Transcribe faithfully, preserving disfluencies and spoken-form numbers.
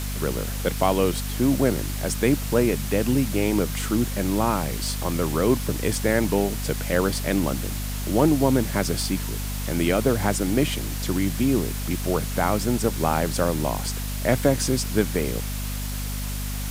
thriller that follows two women as they play a deadly game of truth and lies on the road from Istanbul to Paris and London. One woman has a secret, and the other has a mission to reveal it before thousands of lives are lost. F X's The Veil.